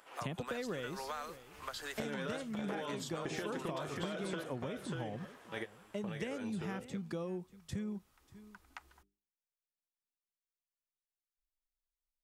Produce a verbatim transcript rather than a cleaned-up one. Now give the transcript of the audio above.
Tampa Bay Rays. And then you have to go first off three games away from home. And then you have to go to